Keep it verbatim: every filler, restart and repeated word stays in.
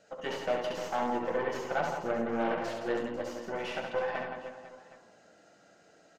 The statue sounded really stressed when you were explaining the situation to him.